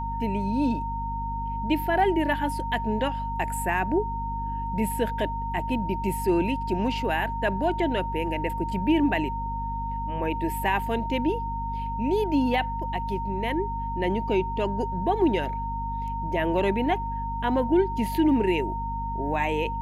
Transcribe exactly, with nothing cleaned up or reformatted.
tili yii di faral di raxasu ak ndox ak saabu di sëqët ak it di tisooli ci mouchoir te boo ca noppee nga def ko ci biir mbalit moytu saafonte bi lii di yàpp ak it nen nañu koy togg ba mu ñor jàngoro bi nag amagul ci sunum réew waaye